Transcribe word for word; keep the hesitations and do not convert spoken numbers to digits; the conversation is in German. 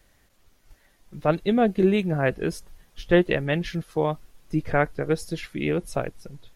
Wann immer Gelegenheit ist, stellt er Menschen vor, die charakteristisch für ihre Zeit sind.